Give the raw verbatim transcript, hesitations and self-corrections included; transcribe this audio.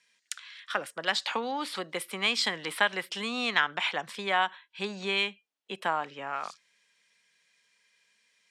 خلص بلشت حوس، والديستنيشن اللي صار لي سنين عم بحلم فيها هي إيطاليا.